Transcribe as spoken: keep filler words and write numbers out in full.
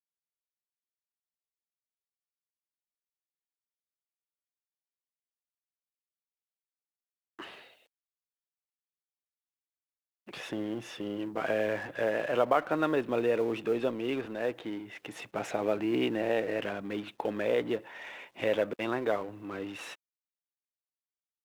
Sim, sim, ba- é, é, era bacana mesmo, ali eram os dois amigos, né, que, que se passava ali, né, era meio de comédia, era bem legal, mas